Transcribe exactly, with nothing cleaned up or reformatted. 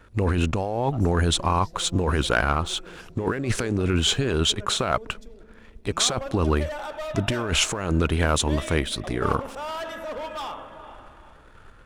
nor his dog, nor his ox, nor his ass, nor anything that is his except, except Lily, the dearest friend that he has on the face of the earth.